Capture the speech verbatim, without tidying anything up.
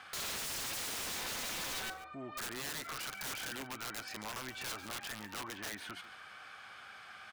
U karijeri košarkaša Ljubodraga Simonovića značajni događaji su